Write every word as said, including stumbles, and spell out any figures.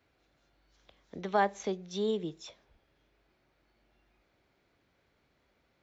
двадцать девять